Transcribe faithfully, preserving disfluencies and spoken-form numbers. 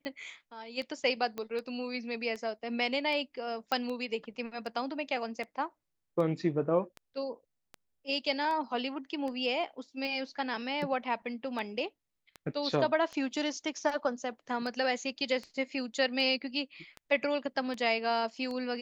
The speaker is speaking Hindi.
हाँ, ये तो सही बात बोल रहे हो, तो मूवीज में भी ऐसा होता है। मैंने ना एक फन मूवी देखी थी, मैं बताऊं तुम्हें क्या कॉन्सेप्ट था। कौन सी बताओ। तो एक है ना, हॉलीवुड की मूवी है, उसमें उसका नाम है व्हाट हैपेंड टू मंडे। तो अच्छा। उसका बड़ा फ्यूचरिस्टिक सा कॉन्सेप्ट था, मतलब ऐसे कि जैसे फ्यूचर में, क्योंकि पेट्रोल खत्म हो जाएगा, फ्यूल